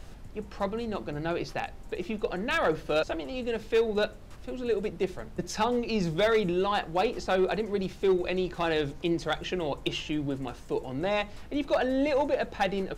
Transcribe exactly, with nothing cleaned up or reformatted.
you're probably not going to notice that. But if you've got a narrow foot, something that you're going to feel that feels a little bit different. The tongue is very lightweight, so I didn't really feel any kind of interaction or issue with my foot on there. And you've got a little bit of padding